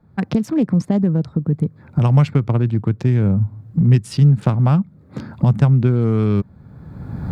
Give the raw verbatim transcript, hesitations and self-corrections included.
Ah, quels sont les constats de votre côté? Alors moi, je peux parler du côté, heu, médecine, pharma. En termes de